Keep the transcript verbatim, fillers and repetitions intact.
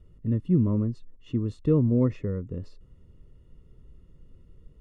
In a few moments she was still more sure of this.